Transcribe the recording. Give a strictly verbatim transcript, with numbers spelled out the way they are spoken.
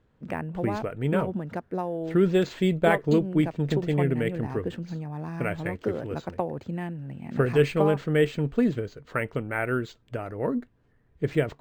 กันเพราะว่าเราเหมือนกับเรา Through this feedback loop we can continue to make improvements and I thank you for listening. For additional information please visit franklin matters dot org. If you have